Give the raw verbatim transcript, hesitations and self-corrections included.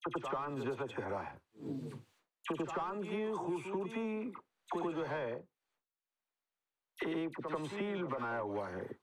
چاند جیسا چہرہ ہے. تو چاند کی خوبصورتی کو جو ہے ایک تمثیل بنایا ہوا ہے